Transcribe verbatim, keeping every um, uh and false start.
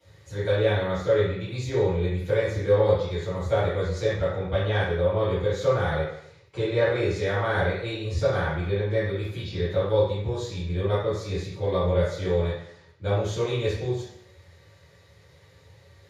La storia italiana è una storia di divisioni, le differenze ideologiche sono state quasi sempre accompagnate da un odio personale che le ha rese amare e insanabili, rendendo difficile e talvolta impossibile una qualsiasi collaborazione. Da Mussolini espulso